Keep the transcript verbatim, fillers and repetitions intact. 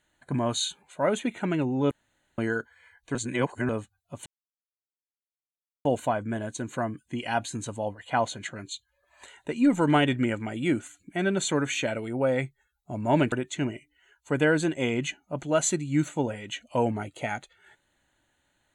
Jacamos, for I was becoming a little familiar. There was an ilk of a full five minutes, and from the absence of all recalcitrance, that you have reminded me of my youth, and in a sort of shadowy way, a moment brought it to me. For there is an age, a blessed youthful age, oh my cat,